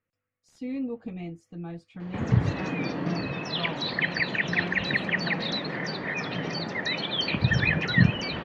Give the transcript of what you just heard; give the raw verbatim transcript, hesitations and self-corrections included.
Soon will commence the most tremendous